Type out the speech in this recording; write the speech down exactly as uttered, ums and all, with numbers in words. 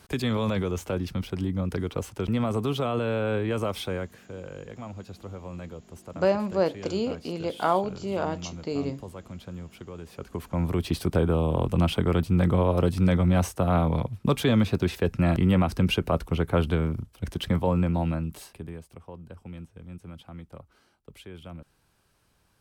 Tydzień wolnego dostaliśmy przed ligą, tego czasu też nie ma za dużo, ale ja zawsze, jak, jak mam chociaż trochę wolnego, to staram się B M W trzy или Audi A cztery. Po zakończeniu przygody z siatkówką wrócić tutaj do, do naszego rodzinnego, rodzinnego miasta, bo no, czujemy się tu świetnie i nie ma w tym przypadku, że każdy praktycznie wolny moment, kiedy jest trochę oddechu między, między meczami, to, to przyjeżdżamy.